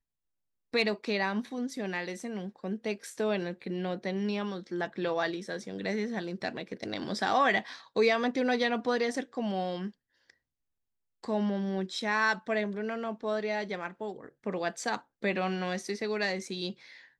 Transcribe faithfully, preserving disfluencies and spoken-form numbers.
pero que eran funcionales en un contexto en el que no teníamos la globalización gracias al Internet que tenemos ahora. Obviamente uno ya no podría hacer como, como mucha, por ejemplo, uno no podría llamar por, por WhatsApp, pero no estoy segura de si